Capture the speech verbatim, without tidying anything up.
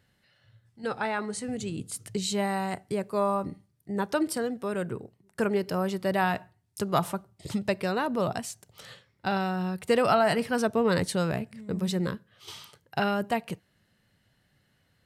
No a já musím říct, že jako na tom celém porodu, kromě toho, že teda to byla fakt pekelná bolest, uh, kterou ale rychle zapomene člověk, mm. nebo žena, uh, tak